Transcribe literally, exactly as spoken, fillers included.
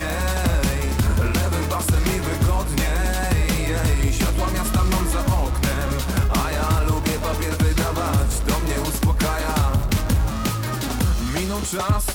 Lewy pasem i wygodniej. Światła miasta mam za oknem, a ja lubię papier wydawać, to mnie uspokaja. Minął czas,